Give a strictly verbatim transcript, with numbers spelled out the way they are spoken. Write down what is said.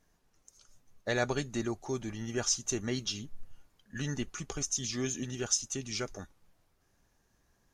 Elle abrite des locaux de l'université Meiji, l'une des plus prestigieuses universités du Japon.